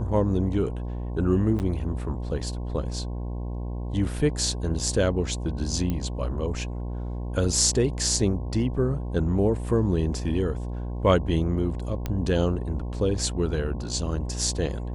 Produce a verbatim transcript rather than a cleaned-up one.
harm than good in removing him from place to place. You fix and establish the disease by motion, as stakes sink deeper and more firmly into the earth by being moved up and down in the place where they are designed to stand.